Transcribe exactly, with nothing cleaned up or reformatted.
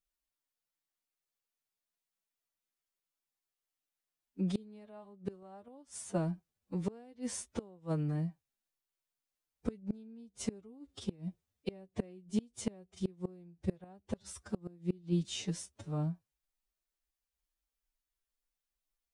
Генерал Белоросса, вы арестованы. Поднимите руки и отойдите от его императорского величества.